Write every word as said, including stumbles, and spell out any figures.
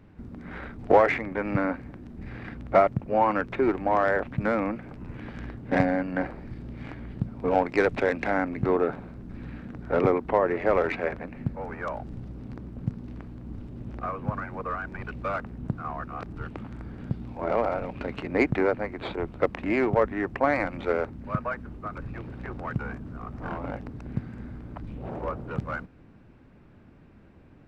Washington uh, about one or two tomorrow afternoon, and uh, we want to get up there in time to go to a little party Heller's having. Oh, yeah. I was wondering whether I'm needed back now or not, sir. Well, I don't think you need to. I think it's uh, up to you. What are your plans? Uh, well, I'd like to spend a few, few more days. You know. All right. But if I'm